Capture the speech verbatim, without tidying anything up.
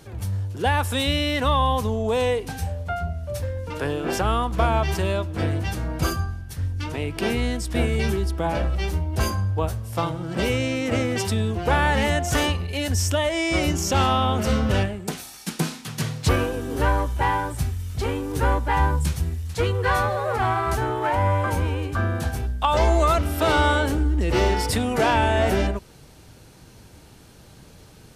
laughing all the way. Bells on bobtail ring, making spirits bright. What fun it is to ride and sing in a sleighing song tonight. Jingle bells, jingle bells, jingle all the way. Oh, what fun it is to ride